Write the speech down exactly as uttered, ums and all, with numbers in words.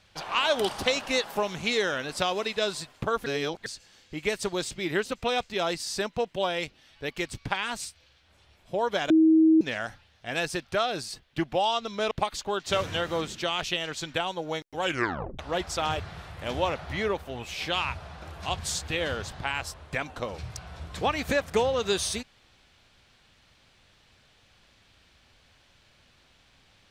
I will take it from here, and it's how what he does perfectly. He gets it with speed. Here's the play up the ice, simple play that gets past Horvat there, and as it does, Dubois in the middle, puck squirts out, and there goes Josh Anderson down the wing, right, right side, and what a beautiful shot upstairs past Demko. twenty-fifth goal of the season.